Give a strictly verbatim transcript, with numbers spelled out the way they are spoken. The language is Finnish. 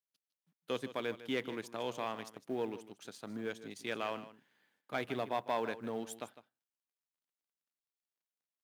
tosi paljon kiekollista osaamista puolustuksessa myös, niin siellä on kaikilla vapaudet nousta